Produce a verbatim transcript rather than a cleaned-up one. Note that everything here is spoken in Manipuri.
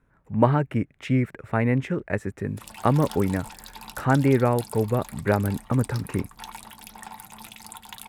ꯃꯍꯥꯛꯀꯤ ꯆꯤꯐ ꯐꯥꯏꯅꯥꯟꯁꯤꯌꯦꯜ ꯑꯦꯁꯤꯁꯇꯦꯟꯠ ꯑꯃ ꯑꯣꯏꯅ ꯈꯥꯟꯗꯦ ꯔꯥꯎ ꯀꯧꯕ ꯕ꯭ꯔꯥꯍꯃꯟ ꯑꯃ ꯊꯝꯈꯤ꯫